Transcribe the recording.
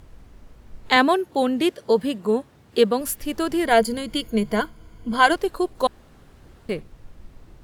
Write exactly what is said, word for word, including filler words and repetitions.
এমন পণ্ডিত, অভিজ্ঞ এবং স্থিতধী রাজনৈতিক নেতা ভারতে খুব কম আছে।